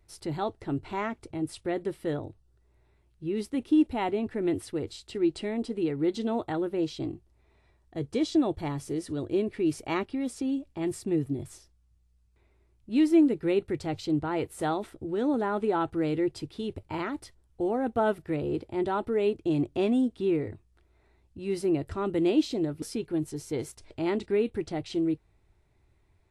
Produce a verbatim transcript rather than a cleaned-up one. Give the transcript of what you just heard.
to help compact and spread the fill. Use the keypad increment switch to return to the original elevation. Additional passes will increase accuracy and smoothness. Using the grade protection by itself will allow the operator to keep at or above grade and operate in any gear. Using a combination of sequence assist and grade protection